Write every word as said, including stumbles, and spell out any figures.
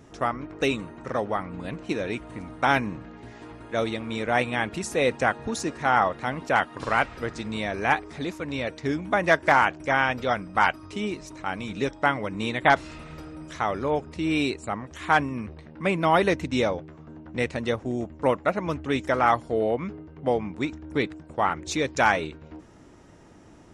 ทรัมป์ติ่งระวังเหมือนฮิลลารีคลินตันเรายังมีรายงานพิเศษจากผู้สื่อข่าวทั้งจากรัฐเวอร์จิเนียและแคลิฟอร์เนียถึงบรรยากาศการหย่อนบัตรที่สถานีเลือกตั้งวันนี้นะครับข่าวโลกที่สำคัญไม่น้อยเลยทีเดียวเนทันยาฮูปลดรัฐมนตรีกลาโหมปมวิกฤตความเชื่อใจ